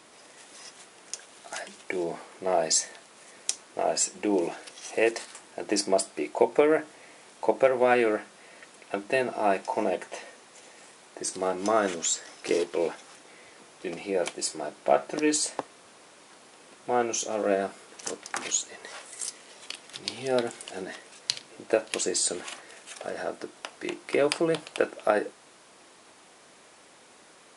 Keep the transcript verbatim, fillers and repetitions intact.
I do nice, nice dual head, and this must be copper, copper wire, and then I connect this my minus cable in here. This my batteries, minus area, put this in, in here, and in that position I have to be carefully that I